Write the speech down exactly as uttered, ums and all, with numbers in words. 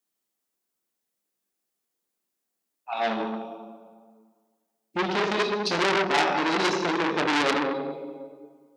ठीक है फिर चलो बात करेंगे इसके ऊपर कभी और।